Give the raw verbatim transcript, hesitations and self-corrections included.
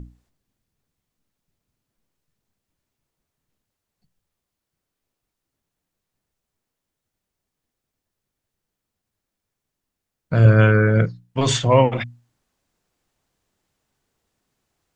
أه بص هو